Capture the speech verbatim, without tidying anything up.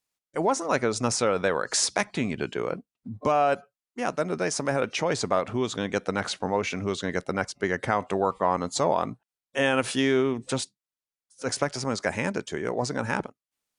it wasn't like it was necessarily they were expecting you to do it, but yeah, at the end of the day, somebody had a choice about who was going to get the next promotion, who was going to get the next big account to work on, and so on. And if you just expected somebody was going to hand it to you, it wasn't going to happen.